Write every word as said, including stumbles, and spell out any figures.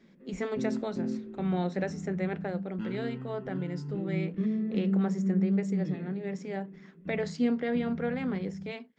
Hice muchas cosas, como ser asistente de mercado para un periódico, también estuve eh, como asistente de investigación en la universidad, pero siempre había un problema y es que